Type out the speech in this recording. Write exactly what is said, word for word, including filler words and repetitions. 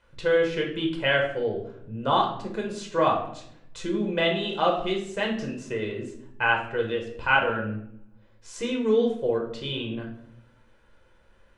The should be careful not to construct too many of his sentences after this pattern. See Rule fourteen.